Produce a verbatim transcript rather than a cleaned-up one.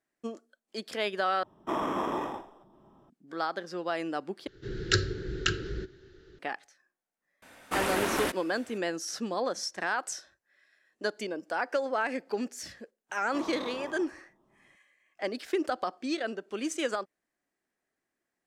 Ik krijg dat... blader zo wat in dat boekje. Kaart. En dan is er het moment in mijn smalle straat dat die een takelwagen komt aangereden. En ik vind dat papier en de politie is aan